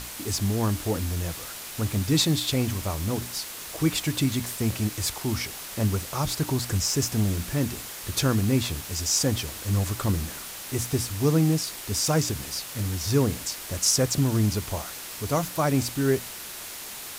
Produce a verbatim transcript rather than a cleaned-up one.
is more important than ever. When conditions change without notice, quick strategic thinking is crucial. And with obstacles consistently impending, determination is essential in overcoming them. It's this willingness, decisiveness, and resilience that sets Marines apart. With our fighting spirit,